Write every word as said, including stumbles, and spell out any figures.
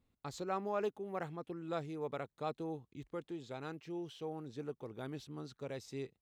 السلام علیکم ورحمۃ اللہ وبرکاتہ یِتھ پٲٹھۍ تُہۍ زانان چھِو سون ضلعہٕ کۄلگٲمِس منٛز کٔر اَسہِ